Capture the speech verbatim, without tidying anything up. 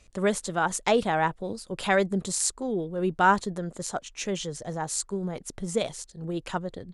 The rest of us ate our apples or carried them to school, where we bartered them for such treasures as our schoolmates possessed and we coveted.